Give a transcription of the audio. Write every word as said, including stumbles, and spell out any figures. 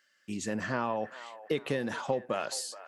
and how it can help us